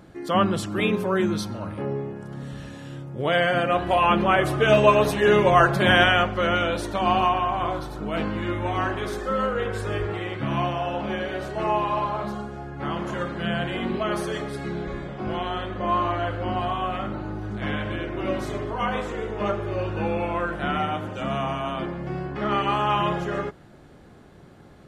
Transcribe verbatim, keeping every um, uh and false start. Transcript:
It's on the screen for you this morning. When upon life's billows you are tempest-tossed, when you are discouraged, thinking all is lost, count your many blessings one by one, and it will surprise you what the Lord hath done. Count your